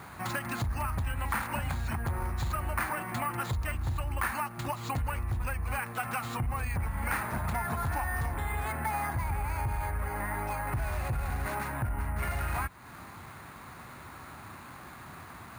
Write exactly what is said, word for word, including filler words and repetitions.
Take this Glock and I'm blazing. Celebrate my escape, solar Glock, bust some weight. Lay back, I got some money to make, motherfucker.